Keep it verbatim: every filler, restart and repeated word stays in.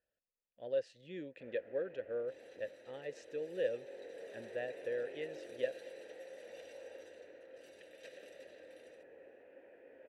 unless you can get word to her that I still live and that there is yet